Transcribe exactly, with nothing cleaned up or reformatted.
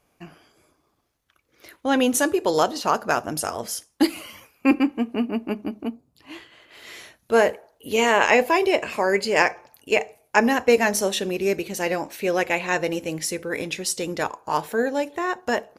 Well, I mean, some people love to talk about themselves. But yeah, I find it hard to act. Yeah, I'm not big on social media because I don't feel like I have anything super interesting to offer like that. But